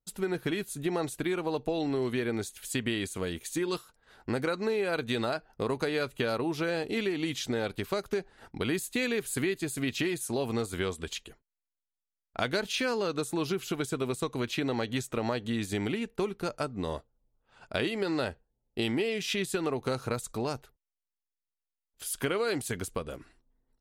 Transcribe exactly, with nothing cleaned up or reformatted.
дружественных лиц демонстрировала полную уверенность в себе и своих силах, наградные ордена, рукоятки оружия или личные артефакты блестели в свете свечей, словно звездочки. Огорчало дослужившегося до высокого чина магистра магии Земли только одно, а именно имеющийся на руках расклад. «Вскрываемся, господа!»